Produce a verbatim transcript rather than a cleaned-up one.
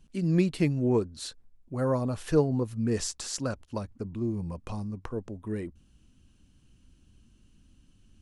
In meeting woods, whereon a film of mist slept like the bloom upon the purple grape,